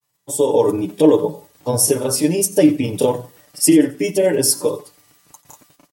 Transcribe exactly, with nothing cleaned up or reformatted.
ornitólogo, conservacionista y pintor Sir Peter Scott.